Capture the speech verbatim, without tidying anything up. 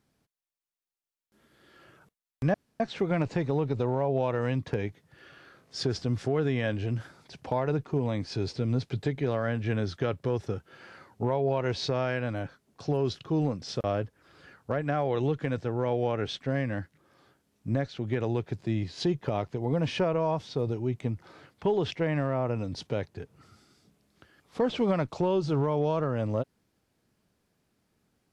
Next, we're going to take a look at the raw water intake system for the engine. It's part of the cooling system. This particular engine has got both a raw water side and a closed coolant side. Right now we're looking at the raw water strainer. Next we'll get a look at the seacock that we're going to shut off so that we can pull the strainer out and inspect it. First we're going to close the raw water inlet.